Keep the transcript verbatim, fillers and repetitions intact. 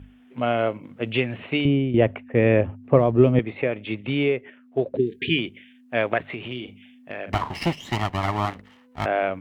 جنسی یک پرابلم بسیار جدی حقوقی و صحی، به خصوص صحت روان